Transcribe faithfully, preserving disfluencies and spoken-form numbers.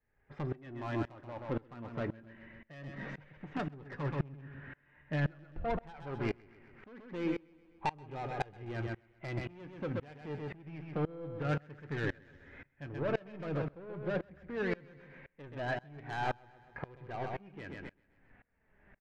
something in mind to talk about for this final segment, and it's something with coaching. And poor Pat Verbeek, first day on the job as G M, and he is subjected to the full Ducks experience. And what I mean by the full Ducks experience is that you have Coach Dal Pekin,